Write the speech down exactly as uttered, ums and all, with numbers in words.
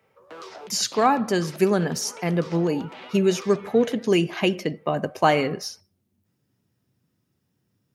Described as villainous and a bully, he was reportedly hated by the players.